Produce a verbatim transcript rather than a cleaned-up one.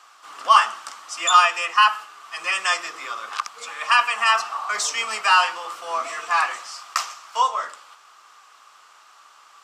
one. See how I did half, and then I did the other half. So your half and halves are extremely valuable for your patterns. Footwork.